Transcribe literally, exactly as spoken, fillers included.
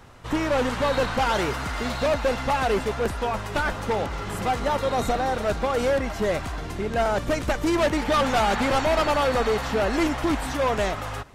Tiro il gol del pari, il gol del pari su questo attacco sbagliato da Salerno e poi Erice, il tentativo ed il gol di Ramona Manojlovic, l'intuizione